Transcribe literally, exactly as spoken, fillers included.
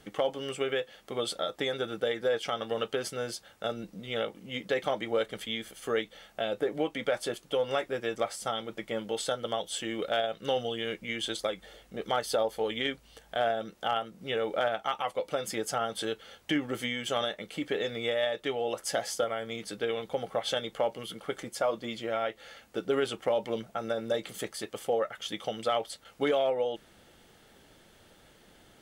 problems with it, because at the end of the day they're trying to run a business, and you know you, they can't be working for you for free. Uh, it would be better if done like they did last time with the gimbal, send them out to uh, normal users like myself or you, um, and you know uh, I've got plenty of time to do reviews on it and keep it in the air, do all the tests that I need to do, and come across any problems and quickly tell D J I that there is a problem, and then they can fix it before it actually comes out. We are all